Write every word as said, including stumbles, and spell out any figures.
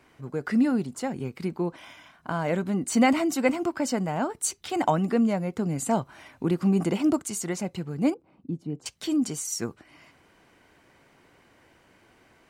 뭐고요? 금요일이죠. 예, 그리고 아, 여러분 지난 한 주간 행복하셨나요? 치킨 언급량을 통해서 우리 국민들의 행복지수를 살펴보는 이 주의 치킨지수.